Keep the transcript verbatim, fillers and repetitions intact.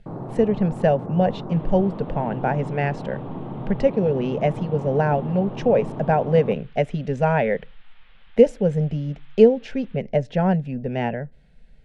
considered himself much imposed upon by his master, particularly as he was allowed no choice about living as he desired. This was indeed ill treatment as John viewed the matter.